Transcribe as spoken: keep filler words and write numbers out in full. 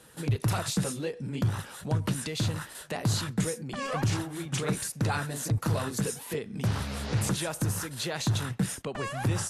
Me to touch to lip me, one condition, that she grip me, and jewelry, drapes, diamonds, and clothes that fit me. It's just a suggestion, but with this